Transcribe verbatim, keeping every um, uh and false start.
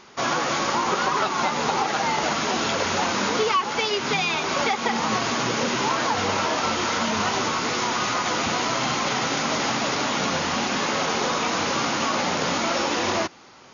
Yeah, face it.